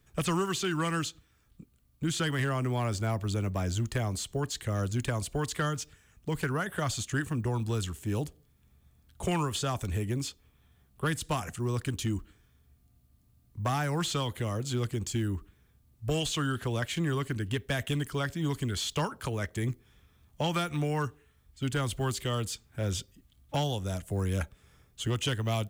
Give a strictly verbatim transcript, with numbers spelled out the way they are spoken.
That's our River City Runners. New segment here on Nuanez Now, presented by Zootown Sports Cards. Zootown Sports Cards, located right across the street from Dorn Blizzard Field, corner of South and Higgins. Great spot if you're looking to buy or sell cards. You're looking to bolster your collection. You're looking to get back into collecting. You're looking to start collecting. All that and more. Zootown Sports Cards has all of that for you. So go check them out.